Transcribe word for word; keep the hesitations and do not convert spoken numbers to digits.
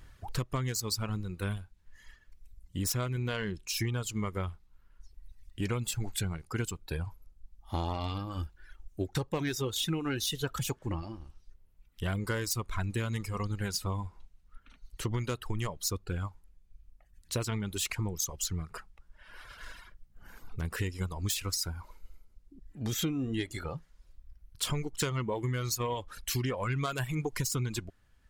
옥탑방에서 살았는데 이사하는 날 주인 아줌마가 이런 청국장을 끓여줬대요. 아, 옥탑방에서 신혼을 시작하셨구나. 양가에서 반대하는 결혼을 해서 두 분 다 돈이 없었대요. 짜장면도 시켜 먹을 수 없을 만큼. 난 그 얘기가 너무 싫었어요. 무슨 얘기가? 청국장을 먹으면서 둘이 얼마나 행복했었는지